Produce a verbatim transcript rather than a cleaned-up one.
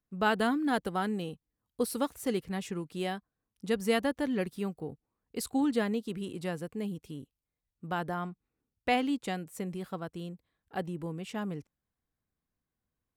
بادام ناتوان نے اس وقت سے لکھنا شروع کیا جب زیادہ تر لڑکیوں کو اسکول جانے کی بھی اجازت نہیں تھی بادام پہلی چند سندھی خواتین ادیبوں میں شامل